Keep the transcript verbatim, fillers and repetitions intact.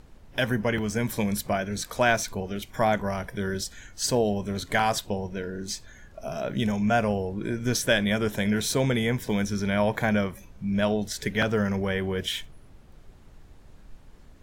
everybody was influenced by. There's classical, there's prog rock, there's soul, there's gospel, there's uh, you know, metal, this, that, and the other thing. There's so many influences, and it all kind of melds together in a way which